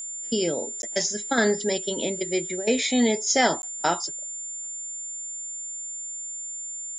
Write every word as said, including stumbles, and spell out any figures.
fields as the funds making individuation itself possible.